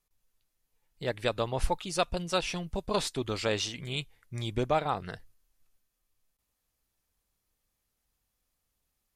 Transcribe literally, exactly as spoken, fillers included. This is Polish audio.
Jak wiadomo, foki zapędza się po prostu do rzeźni, niby barany.